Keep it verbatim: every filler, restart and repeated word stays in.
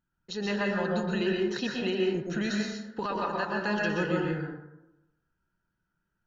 Généralement doublé, triplé ou plus pour avoir davantage de volume.